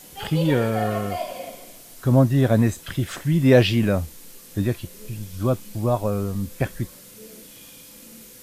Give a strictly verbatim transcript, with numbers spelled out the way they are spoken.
esprit, euh, comment dire, un esprit fluide et agile. C'est-à-dire qu'il doit pouvoir euh, percuter